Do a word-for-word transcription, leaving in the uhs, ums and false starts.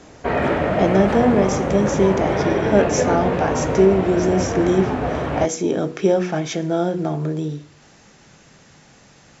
Another resident said that he heard sounds but still uses lift as he appeared functional normally